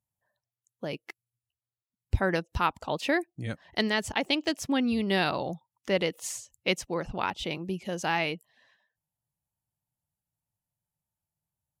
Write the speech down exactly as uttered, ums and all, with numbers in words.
like part of pop culture. Yeah. And that's, I think that's when you know that it's, it's worth watching, because I,